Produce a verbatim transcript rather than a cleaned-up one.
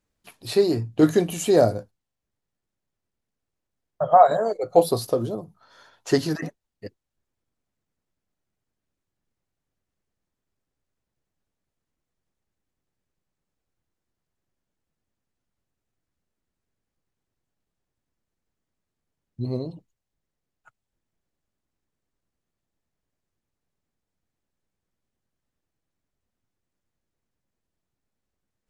Şeyi, döküntüsü yani. Ha, evet. Postası tabii canım. Çekirdek. Hı hı.